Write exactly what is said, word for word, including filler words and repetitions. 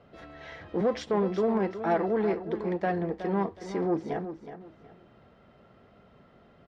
Вот что он думает о роли документального кино сегодня.